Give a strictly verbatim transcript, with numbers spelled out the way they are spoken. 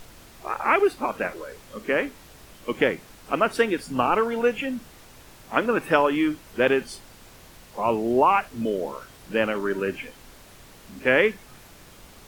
I was taught that way, okay? Okay, I'm not saying it's not a religion. I'm going to tell you that it's a lot more than a religion, okay?